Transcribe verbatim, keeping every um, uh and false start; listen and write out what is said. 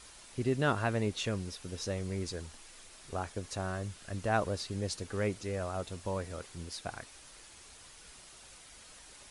He did not have any chums for the same reason. Lack of time, and doubtless he missed a great deal out of boyhood from this fact.